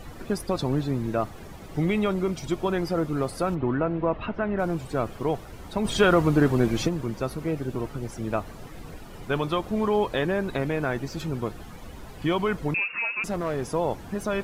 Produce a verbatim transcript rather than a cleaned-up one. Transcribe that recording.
캐스터 정의진입니다. 국민연금 주주권 행사를 둘러싼 논란과 파장이라는 주제 앞으로 청취자 여러분들이 보내주신 문자 소개해드리도록 하겠습니다. 네, 먼저 콩으로 엔엔엠엔 아이디 쓰시는 분. 기업을 본 산화해서 회사의